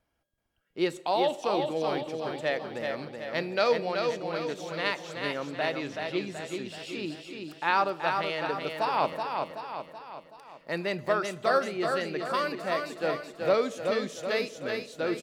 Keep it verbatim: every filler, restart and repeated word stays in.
is also, also going to protect them, and no and one no is going to snatch them, that is Jesus' sheep, out of the hand of the Father. And then verse thirty is in the context of those two statements, those